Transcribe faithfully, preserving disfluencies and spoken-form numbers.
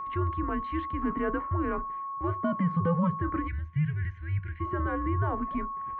девчонки и мальчишки из отрядов мэра. Хвостатые с удовольствием продемонстрировали свои профессиональные навыки.